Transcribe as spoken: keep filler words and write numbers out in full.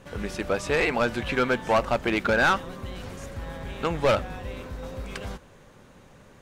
Je vais me laisser passer, il me reste deux kilomètres pour attraper les connards. Donc voilà.